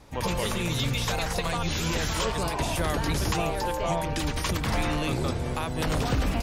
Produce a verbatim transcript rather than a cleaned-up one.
Continue, shout out to my U P S workers, making sure I receive. You can do it too, B-League. I've been